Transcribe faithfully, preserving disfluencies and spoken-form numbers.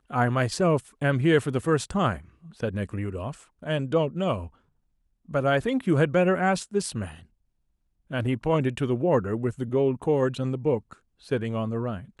"I myself am here for the first time," said Nekhludoff, "and don't know. But I think you had better ask this man." And he pointed to the warder with the gold cords and the book, sitting on the right.